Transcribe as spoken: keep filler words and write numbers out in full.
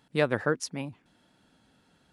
The other hurts me.